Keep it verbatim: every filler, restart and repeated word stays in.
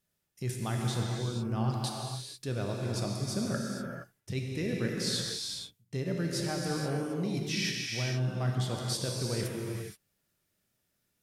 if Microsoft were not developing something similar. Take Databricks. Databricks had their own niche when Microsoft stepped away from it.